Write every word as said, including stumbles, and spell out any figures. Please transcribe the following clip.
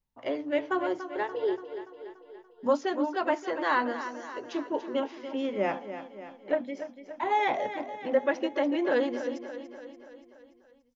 Ele veio falar isso pra mim. Você nunca vai ser nada. Tipo, minha filha. Eu disse, é. Depois que terminou, ele disse.